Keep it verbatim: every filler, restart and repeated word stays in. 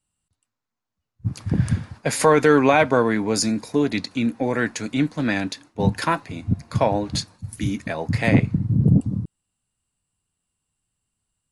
A further library was included in order to implement bulk copy, called B L K.